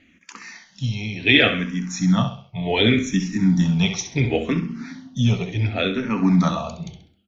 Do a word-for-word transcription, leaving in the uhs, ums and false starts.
Die Rea-Mediziner wollen sich in den nächsten Wochen ihre Inhalte herunterladen.